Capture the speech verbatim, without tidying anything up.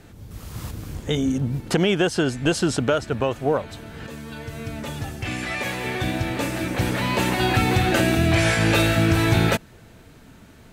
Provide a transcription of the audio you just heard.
To me, this is, this is the best of both worlds.